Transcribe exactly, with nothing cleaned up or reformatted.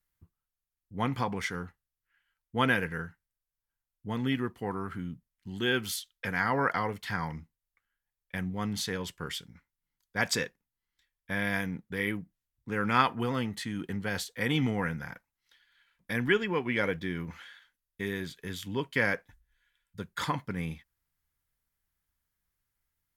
one publisher, one editor, one lead reporter who lives an hour out of town, and one salesperson. That's it. And they, they're not willing to invest any more in that. And really what we got to do is, is look at the company